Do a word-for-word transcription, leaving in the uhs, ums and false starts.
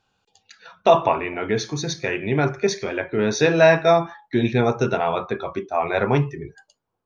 Tapa linnakeskuses käib nimelt keskväljaku ja sellega külgnevate tänavate kapitaalne remontimine.